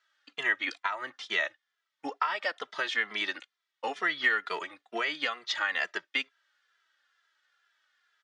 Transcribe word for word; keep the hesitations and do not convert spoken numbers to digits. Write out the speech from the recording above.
interview Alan Tien, who I got the pleasure of meeting over a year ago in Guiyang, China at the Big